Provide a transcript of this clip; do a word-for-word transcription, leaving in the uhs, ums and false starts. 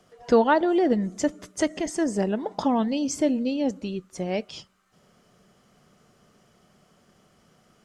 Tuɣal ula d nettat tettak-as azal meqqren i yisallen i as-d-yettak.